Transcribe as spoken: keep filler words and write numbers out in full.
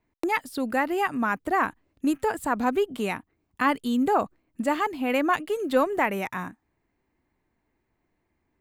ᱤᱧᱟᱹᱜ ᱥᱩᱜᱟᱨ ᱨᱮᱭᱟᱜ ᱢᱟᱛᱨᱟ ᱱᱤᱛᱚᱜ ᱥᱟᱵᱷᱟᱵᱤᱠ ᱜᱮᱭᱟ ᱟᱨ ᱤᱧ ᱫᱚ ᱡᱟᱦᱟᱱ ᱦᱮᱲᱮᱢᱟᱜ ᱜᱤᱧ ᱡᱚᱢ ᱫᱟᱲᱮᱭᱟᱜᱼᱟ ᱾